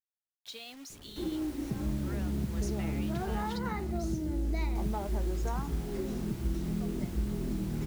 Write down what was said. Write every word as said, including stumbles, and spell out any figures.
James E. Broome was married five times. 엄마가 사줬어?